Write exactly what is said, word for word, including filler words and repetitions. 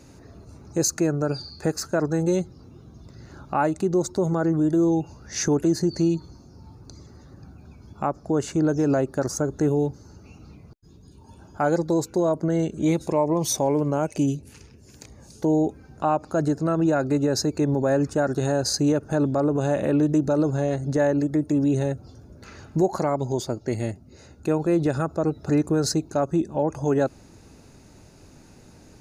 इसके अंदर फिक्स कर देंगे। आज की दोस्तों हमारी वीडियो छोटी सी थी, आपको अच्छी लगे लाइक कर सकते हो। अगर दोस्तों आपने ये प्रॉब्लम सॉल्व ना की तो आपका जितना भी आगे जैसे कि मोबाइल चार्ज है, सी एफ एल बल्ब है, एल ई डी बल्ब है या L E D T V है, वो ख़राब हो सकते हैं, क्योंकि जहाँ पर फ्रीक्वेंसी काफ़ी आउट हो जाती